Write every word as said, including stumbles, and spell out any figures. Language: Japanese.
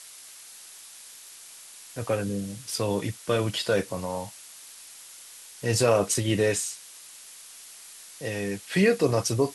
だからね、そう、いっぱい置きたいかな。え、じゃあ次です。えー冬と夏どっ